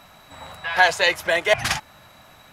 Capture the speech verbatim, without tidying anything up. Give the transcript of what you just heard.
Hashtag spank.